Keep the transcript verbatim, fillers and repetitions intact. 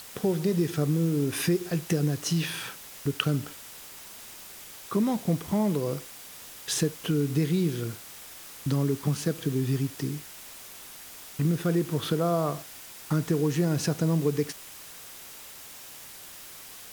provenait des fameux faits alternatifs de Trump. Comment comprendre cette dérive dans le concept de vérité? Il me fallait pour cela interroger un certain nombre d'experts.